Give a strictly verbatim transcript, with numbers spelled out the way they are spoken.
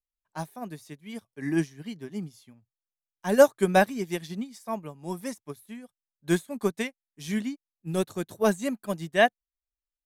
afin de séduire le jury de l'émission. Alors que Marie et Virginie semblent en mauvaise posture, de son côté, Julie, notre troisième candidate,